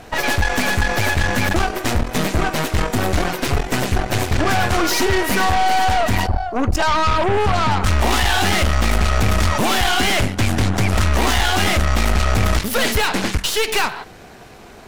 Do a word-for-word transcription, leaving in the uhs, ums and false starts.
Wewe Mushizo utawaua. Oya we, oya we, oya we, Vita, shika.